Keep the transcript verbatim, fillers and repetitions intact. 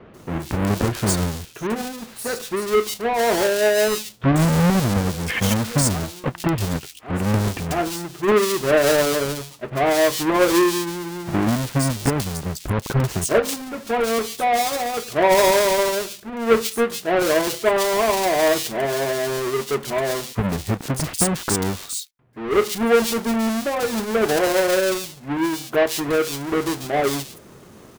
Tout cette fois and the fire starter, twisted fire starter, with the tongue from the hits of the Spice Girls. If you want to be my lover, you've got to get rid of my